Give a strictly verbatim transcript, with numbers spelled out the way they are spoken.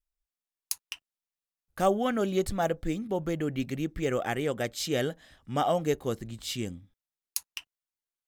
Kawuono liet mar piny bobedo digri piero ariyo gachiel maonge koth gi chieng'.